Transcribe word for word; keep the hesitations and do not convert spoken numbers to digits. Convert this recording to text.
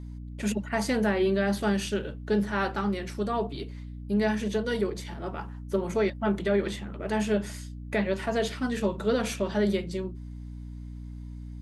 就是他现在应该算是跟他当年出道比，应该是真的有钱了吧？怎么说也算比较有钱了吧？但是感觉他在唱这首歌的时候，他的眼睛